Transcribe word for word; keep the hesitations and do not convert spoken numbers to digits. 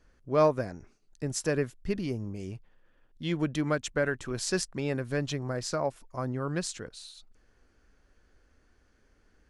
Well then, instead of pitying me, you would do much better to assist me in avenging myself on your mistress."